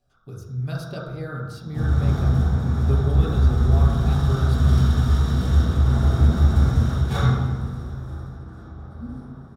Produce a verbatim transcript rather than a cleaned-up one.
with messed up hair and smeared makeup. The woman is a walking advertisement.